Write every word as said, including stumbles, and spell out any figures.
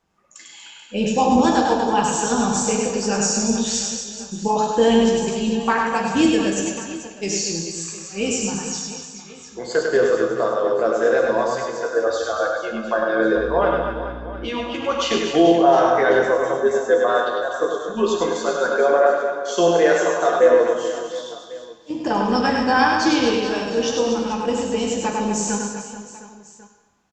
informando a população acerca dos assuntos importantes e que impactam a vida das pessoas. É isso, Márcio? Com certeza, deputada. O prazer é nosso em receber a senhora aqui no painel eletrônico. E o que motivou a realização desse debate nessas duas comissões da Câmara sobre essa tabela dos fundos? Então, na verdade, eu estou na presidência da comissão